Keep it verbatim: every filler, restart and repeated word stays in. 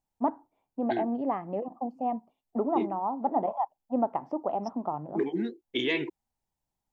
Mất, nhưng mà Ừm. em nghĩ là nếu em không xem, đúng là Ừm. nó vẫn ở đấy thật, nhưng mà cảm xúc của em nó không còn nữa. Đúng, ý anh